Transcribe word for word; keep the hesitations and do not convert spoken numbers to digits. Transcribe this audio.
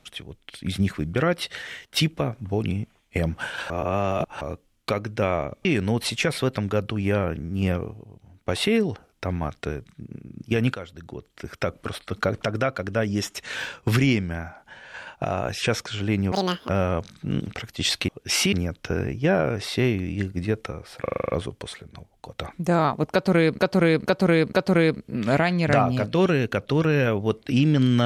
можете вот из них выбирать, типа Boney M. Когда... Ну вот сейчас в этом году я не посеял томаты, я не каждый год, их так просто как, тогда, когда есть время. Сейчас, к сожалению, время. Практически сеять нет. Я сею их где-то сразу после Нового года. Да, вот которые, которые, которые, которые ранее-ранее. Да, которые, которые вот именно